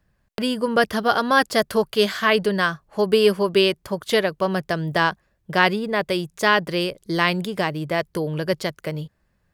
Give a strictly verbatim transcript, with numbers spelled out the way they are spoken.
ꯀꯔꯤꯒꯨꯝꯕ ꯊꯕꯛ ꯑꯃ ꯆꯠꯊꯣꯛꯀꯦ ꯍꯥꯏꯗꯨꯅ ꯍꯣꯕꯦ ꯍꯣꯕꯦ ꯊꯣꯛꯆꯔꯛꯄ ꯃꯇꯝꯗ ꯒꯥꯔꯤ ꯅꯥꯇꯩ ꯆꯥꯗ꯭ꯔꯦ ꯂꯥꯏꯟꯒꯤ ꯒꯥꯔꯤꯗ ꯇꯣꯡꯂꯒ ꯆꯠꯀꯅꯤ꯫